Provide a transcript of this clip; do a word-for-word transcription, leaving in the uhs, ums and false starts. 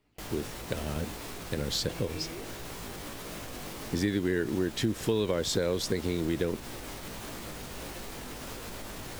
with God and ourselves. Is either we're we're too full of ourselves, thinking we don't